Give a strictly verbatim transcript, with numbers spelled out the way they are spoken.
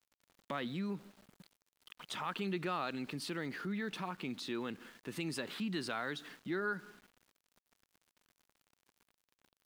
by you talking to God and considering who you're talking to and the things that he desires, you're